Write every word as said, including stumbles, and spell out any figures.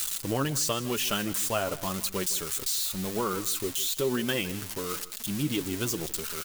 The morning sun was shining flat upon its white surface, and the words, which still remained, were immediately visible to her.